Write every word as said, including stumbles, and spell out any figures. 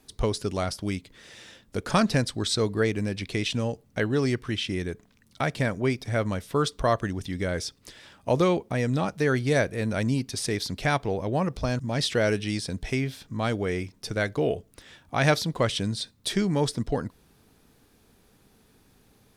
It's posted last week. The contents were so great and educational. I really appreciate it. I can't wait to have my first property with you guys. Although I am not there yet and I need to save some capital, I want to plan my strategies and pave my way to that goal. I have some questions. Two most important